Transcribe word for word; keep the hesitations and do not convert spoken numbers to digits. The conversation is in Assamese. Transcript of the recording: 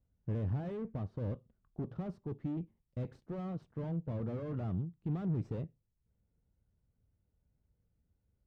ৰেহাইৰ পাছত কোঠাছ কফি এক্সট্ৰা ষ্ট্ৰং পাউডাৰৰ দাম কিমান হৈছে